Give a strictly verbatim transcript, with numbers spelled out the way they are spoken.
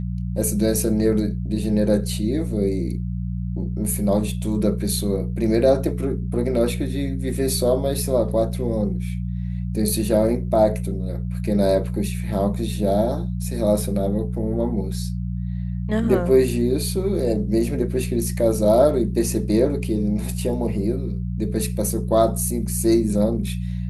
essa doença neurodegenerativa e no final de tudo a pessoa, primeiro ela tem pro- prognóstico de viver só mais, sei lá, quatro anos. Então isso já é um impacto, né? Porque na época o Steve Hawkins já se relacionava com uma moça. Aham. Depois disso, é, mesmo depois que eles se casaram e perceberam que ele não tinha morrido, depois que passou quatro, cinco, seis anos